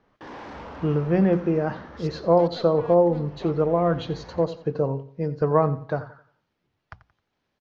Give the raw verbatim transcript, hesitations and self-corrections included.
Lviivia is also home to the largest hospital in the Randa.